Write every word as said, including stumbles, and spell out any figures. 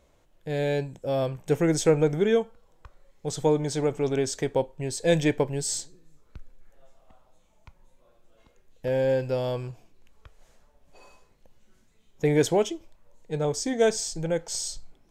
And um, don't forget to subscribe and like the video. Also follow me on Instagram for the latest K-pop news and J-pop news. And um, thank you guys for watching, and I'll see you guys in the next